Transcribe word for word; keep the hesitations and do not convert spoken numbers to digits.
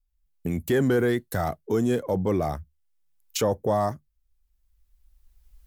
nke mere ka onye ọbụla chọkwa